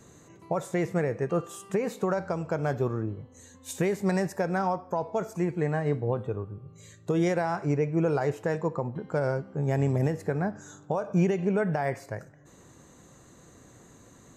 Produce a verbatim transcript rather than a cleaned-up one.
और स्ट्रेस में रहते हैं, तो स्ट्रेस थोड़ा कम करना ज़रूरी है। स्ट्रेस मैनेज करना और प्रॉपर स्लीप लेना ये बहुत ज़रूरी है। तो ये रहा इरेगुलर लाइफस्टाइल को कम यानी मैनेज करना और इरेगुलर डाइट स्टाइल।